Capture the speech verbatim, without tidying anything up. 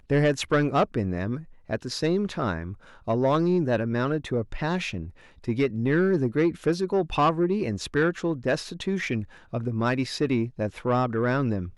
There had sprung up in them at the same time a longing that amounted to a passion to get nearer the great physical poverty and spiritual destitution of the mighty city that throbbed around them.